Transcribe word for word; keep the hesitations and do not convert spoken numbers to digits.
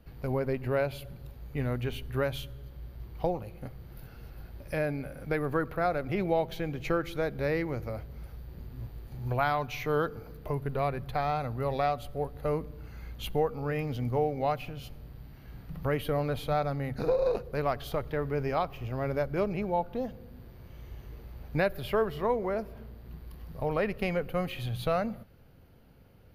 the way they dressed, you know, just dressed holy. And they were very proud of him. He walks into church that day with a loud shirt, polka dotted tie, and a real loud sport coat, sporting rings and gold watches, bracelet on this side. I mean, they like sucked every bit of the oxygen right out of that building. He walked in. And after the service was over with, the old lady came up to him. She said, "Son,